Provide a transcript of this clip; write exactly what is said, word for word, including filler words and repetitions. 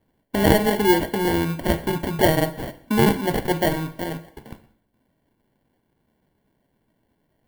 Eleven years alone, pressing to death, meet Mister Benford.